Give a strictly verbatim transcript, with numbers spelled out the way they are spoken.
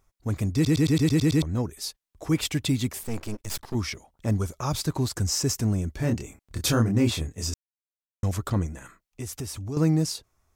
When conditions notice, quick strategic thinking is crucial, and with obstacles consistently impending, determination is overcoming them. It's this willingness